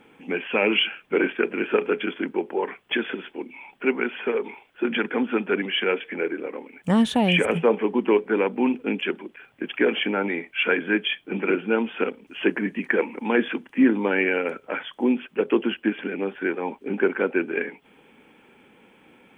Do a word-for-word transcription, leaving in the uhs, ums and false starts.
mesaj care este adresat acestui popor. Ce să spun? Trebuie să, să încercăm să întărim și aspinările române. Așa este. Și asta am făcut-o de la bun început. Deci chiar și în anii șaizeci îndrăzneam să, să criticăm. Mai subtil, mai uh, ascuns, dar totuși piesele noastre erau încărcate de